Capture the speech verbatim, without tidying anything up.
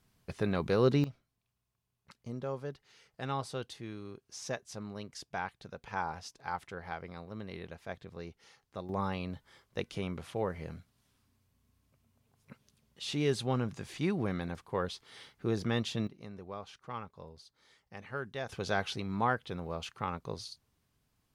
with the nobility in Dovid, and also to set some links back to the past after having eliminated effectively the line that came before him. She is one of the few women, of course, who is mentioned in the Welsh Chronicles, and her death was actually marked in the Welsh Chronicles